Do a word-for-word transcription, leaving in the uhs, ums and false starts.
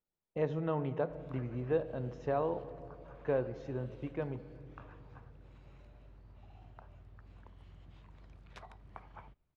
És una unitat dividida en cel que s'identifica mitjançant un codi.